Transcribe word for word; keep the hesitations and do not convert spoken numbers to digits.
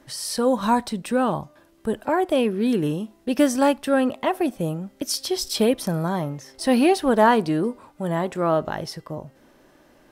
so hard to draw. But are they really? Because like drawing everything, it's just shapes and lines. So here's what I do when I draw a bicycle.